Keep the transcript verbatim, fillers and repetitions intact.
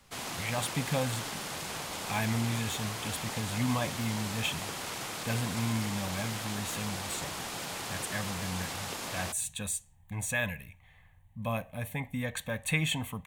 Just because I'm a musician, just because you might be a musician, doesn't mean you know every single song that's ever been written. That's just insanity. But I think the expectation for